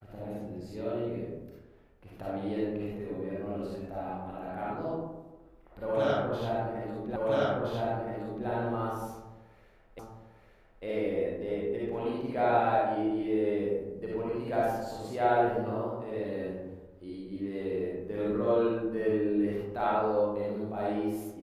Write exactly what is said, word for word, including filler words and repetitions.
está en extensión y que, que está bien que este gobierno los está atacando, pero bueno, claro. apoyar en tu plan, claro. apoyar en tu plan más eh, de, de política y, y de, de políticas sociales, ¿no? Eh, y, y de, del rol del Estado en un país